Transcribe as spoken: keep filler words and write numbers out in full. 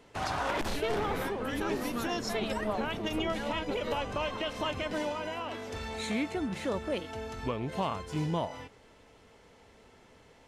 时政社会文化经贸。